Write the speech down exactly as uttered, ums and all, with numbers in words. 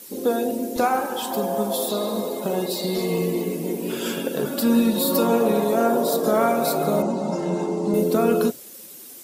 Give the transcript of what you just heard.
Летай, чтобы сообразить. Это история, сказка. Не только